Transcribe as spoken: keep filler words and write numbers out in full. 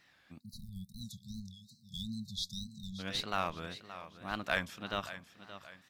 Rustig lauwe, maar aan het eind van de dag.